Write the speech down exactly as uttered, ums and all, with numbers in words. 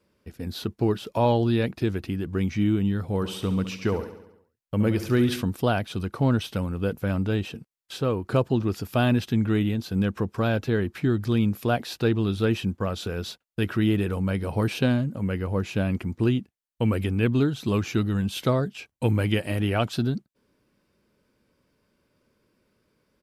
and supports all the activity that brings you and your horse so much joy. omega threes from flax are the cornerstone of that foundation. So, coupled with the finest ingredients and their proprietary Pure Glean flax stabilization process, they created Omega Horseshine, Omega Horseshine Complete, Omega Nibblers, low sugar and starch, Omega Antioxidant,